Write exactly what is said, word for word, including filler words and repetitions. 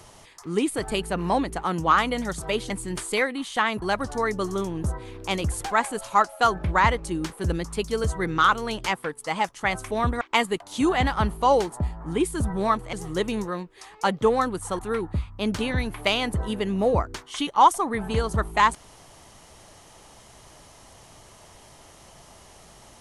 Lisa takes a moment to unwind in her space and sincerity shine celebratory balloons and expresses heartfelt gratitude for the meticulous remodeling efforts that have transformed her. As the Q and A unfolds, Lisa's warmth is living room adorned with through endearing fans even more. She also reveals her fast